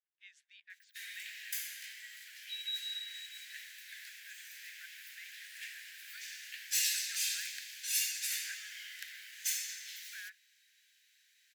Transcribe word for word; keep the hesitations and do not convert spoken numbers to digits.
is the explanation.